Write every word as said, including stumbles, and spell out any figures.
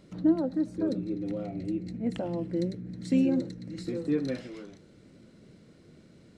No, just so. Getting the wild and eating. It's all good. See you. They still messing with it.